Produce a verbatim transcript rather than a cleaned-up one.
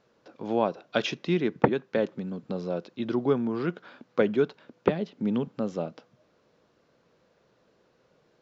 Вот, а четыре пойдет пять минут назад, и другой мужик пойдет пять минут назад.